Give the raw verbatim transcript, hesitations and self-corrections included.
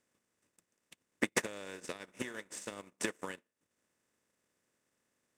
because I'm hearing some different